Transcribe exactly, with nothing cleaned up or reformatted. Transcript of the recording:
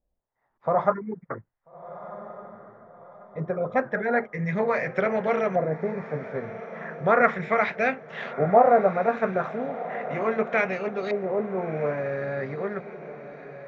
فراح رموه بره. انت لو خدت بالك ان هو اترمى بره مرتين في الفيلم، مره في الفرح ده، ومره لما دخل لاخوه يقول له بتاع ده، يقول له ايه، يقول له آه، يقول له